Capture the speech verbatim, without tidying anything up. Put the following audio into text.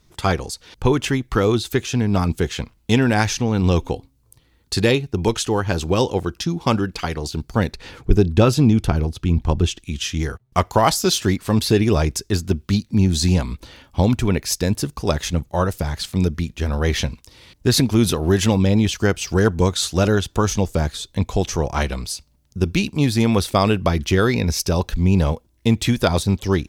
Titles: poetry, prose, fiction, and nonfiction, international and local. Today, the bookstore has well over two hundred titles in print, with a dozen new titles being published each year. Across the street from City Lights is the Beat Museum, home to an extensive collection of artifacts from the Beat generation. This includes original manuscripts, rare books, letters, personal effects, and cultural items. The Beat Museum was founded by Jerry and Estelle Camino in two thousand three.